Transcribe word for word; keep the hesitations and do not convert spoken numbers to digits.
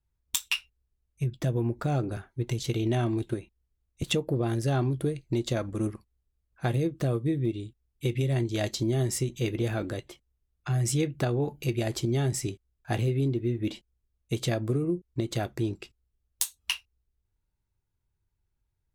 Ebitabo mukaaga biteekyeraine aha mutwe. Ekyokubanza aha mutwe n'ekya bururu. Hariho ebitabo bibiri eby'erangi ya kinyaansi ebiri ahagati. Ahansi y'ebitabo ebya kinyaansi hariho ebindi bibiri, ekya bururu n'ekya pinki.